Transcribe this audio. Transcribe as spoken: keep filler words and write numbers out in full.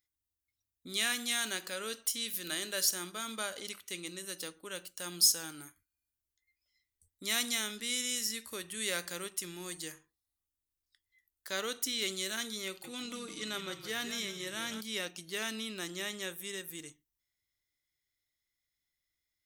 Nyanya na karoti vinaenda sambamba ili kutengeneza chakula kitamu sana. Nyanya mbili ziko juu ya karoti moja. Karoti yenye rangi nyekundu ina majani yenye rangi ya kijani na nyanya vile vile.